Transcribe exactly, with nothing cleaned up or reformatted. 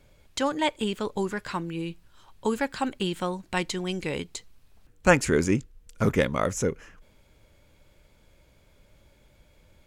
Don't let evil overcome you. Overcome evil by doing good. Thanks, Rosie. Okay, Marv, so